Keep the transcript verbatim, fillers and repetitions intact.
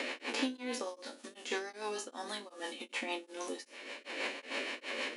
At eighteen years old, Mujuru was the only woman who trained in Illusive.